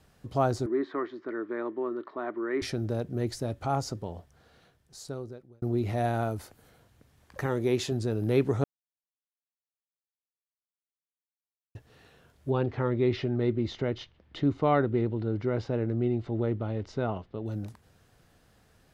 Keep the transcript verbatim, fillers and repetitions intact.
Applies the resources that are available and the collaboration that makes that possible, so that when we have congregations in a neighborhood, one congregation may be stretched too far to be able to address that in a meaningful way by itself, but when